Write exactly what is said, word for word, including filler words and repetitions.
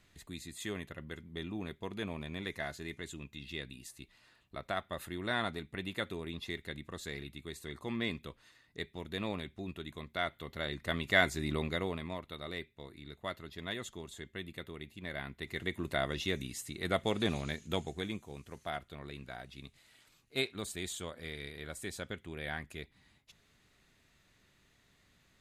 perquisizioni tra Belluno e Pordenone nelle case dei presunti jihadisti. La tappa friulana del predicatore in cerca di proseliti, questo è il commento. E Pordenone il punto di contatto tra il kamikaze di Longarone morto ad Aleppo il quattro gennaio scorso e il predicatore itinerante che reclutava jihadisti, e da Pordenone dopo quell'incontro partono le indagini. E lo stesso è, la stessa apertura è anche